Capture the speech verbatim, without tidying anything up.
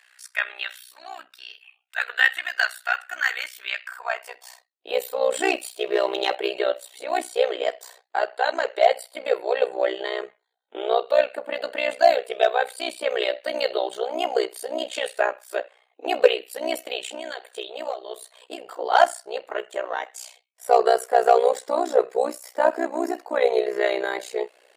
ко мне в слуги, тогда тебе достатка на весь век хватит. И служить тебе у меня придется всего семь лет, а там опять тебе воля вольная. Но только предупреждаю тебя, во все семь лет ты не должен ни мыться, ни чесаться, ни бриться, ни стричь, ни ногтей, ни волос, и глаз не протирать. Солдат сказал: ну что же, пусть так и будет, коли нельзя иначе.